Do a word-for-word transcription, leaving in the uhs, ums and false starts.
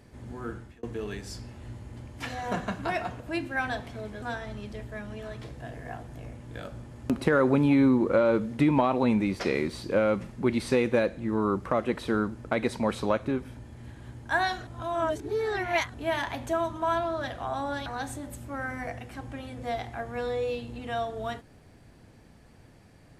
We're hillbillies. Yeah, we're, we've grown up hillbillies. Not any different. We like it better out there. Yeah. Tara, when you uh, do modeling these days, uh, would you say that your projects are, I guess, more selective? Um, oh, yeah, I don't model at all unless it's for a company that I really, you know, want